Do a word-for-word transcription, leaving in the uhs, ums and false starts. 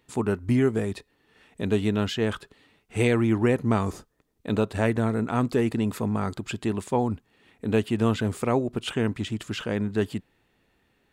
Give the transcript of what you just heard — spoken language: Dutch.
voor dat bier weet. En dat je dan zegt Harry Redmouth. En dat hij daar een aantekening van maakt op zijn telefoon. En dat je dan zijn vrouw op het schermpje ziet verschijnen. Dat je